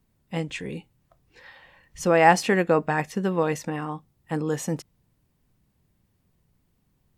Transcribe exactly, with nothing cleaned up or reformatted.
entry. So I asked her to go back to the voicemail and listen to